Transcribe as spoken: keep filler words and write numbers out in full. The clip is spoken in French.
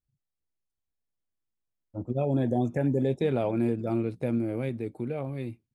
Donc là, on est dans le thème de l'été, là. On est dans le thème, euh, ouais, des couleurs, oui.